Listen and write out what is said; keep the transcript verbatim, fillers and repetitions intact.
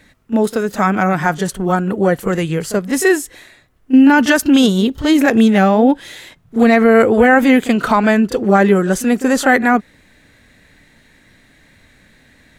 most of the time I don't have just one word for the year. So if this is not just me, please let me know whenever, wherever you can comment while you're listening to this right now.